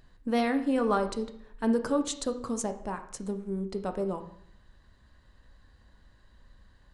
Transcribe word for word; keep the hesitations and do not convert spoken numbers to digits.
There he alighted, and the coach took Cosette back to the Rue de Babylone.